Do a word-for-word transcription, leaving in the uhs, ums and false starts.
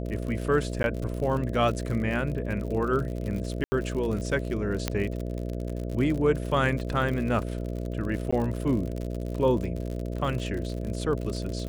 If we first had performed God's command and order in the spiritual and secular estate, we would find time enough to reform food, clothing, tonsures, and surplices,